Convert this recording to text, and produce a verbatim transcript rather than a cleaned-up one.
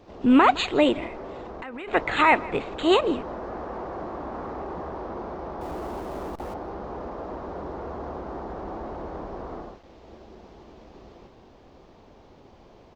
Much later, a river carved this canyon.